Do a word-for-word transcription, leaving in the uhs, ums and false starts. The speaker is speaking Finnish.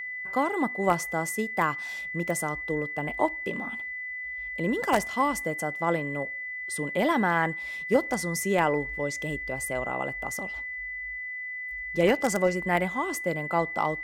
Karma kuvastaa sitä, mitä sä oot tullut tänne oppimaan. Eli minkälaiset haasteet sä oot valinnut sun elämään, jotta sun sielu voisi kehittyä seuraavalle tasolle. Ja jotta sä voisit näiden haasteiden kautta auttaa